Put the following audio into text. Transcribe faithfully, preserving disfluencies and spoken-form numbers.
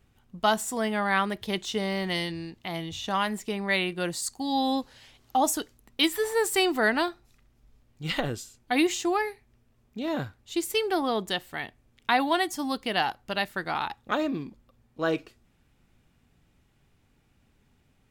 bustling around the kitchen, and, and Sean's getting ready to go to school. Also, is this the same Verna? Yes. Are you sure? Yeah. She seemed a little different. I wanted to look it up, but I forgot. I am, like,